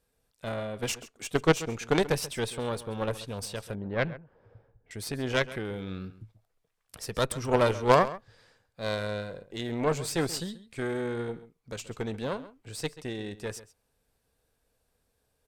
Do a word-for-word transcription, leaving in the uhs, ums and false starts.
Euh, bah, je, je te coach, donc je connais ta situation à ce moment-là financière, familiale. Je sais déjà que hum, c'est pas toujours la joie. Euh, et moi, je sais aussi que bah, je te connais bien. Je sais que tu es assez